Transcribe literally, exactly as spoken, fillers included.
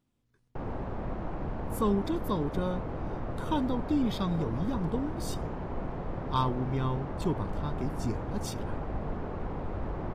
走着走着，看到地上有一样东西，阿乌喵就把它给捡了起来。